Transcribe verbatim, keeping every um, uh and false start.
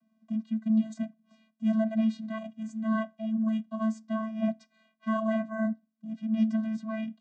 think you can use it. The elimination diet is not a weight loss diet. However, if you need to lose weight,